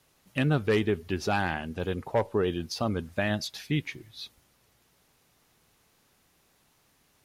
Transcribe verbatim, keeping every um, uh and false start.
Innovative design that incorporated some advanced features.